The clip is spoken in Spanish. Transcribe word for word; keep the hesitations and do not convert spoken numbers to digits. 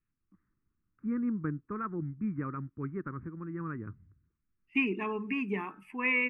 ¿Quién inventó la bombilla o la ampolleta? No sé cómo le llaman allá. Sí, la bombilla fue